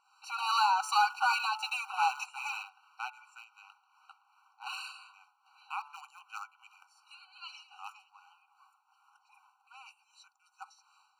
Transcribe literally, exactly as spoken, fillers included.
So they laugh, so I'm trying not to do that. I didn't say that. I'm doing your job, give me this. I don't want it. Man, you should be just